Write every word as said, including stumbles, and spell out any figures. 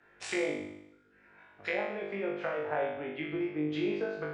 Okay. Okay, how many of you have tried hybrid? You believe in Jesus, but